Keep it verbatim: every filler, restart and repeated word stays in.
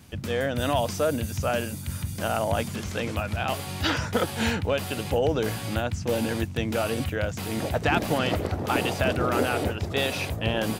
there, and then all of a sudden it decided, I don't like this thing in my mouth. Went to the boulder, and that's when everything got interesting. At that point, I just had to run after the fish, and